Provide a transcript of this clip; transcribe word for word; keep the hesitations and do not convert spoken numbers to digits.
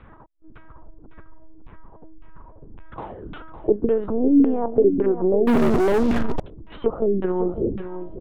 Упражнения при грызлове всехондроза.